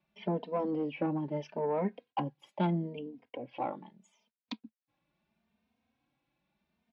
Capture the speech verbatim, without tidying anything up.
Third won the Drama Desk Award, Outstanding Performance.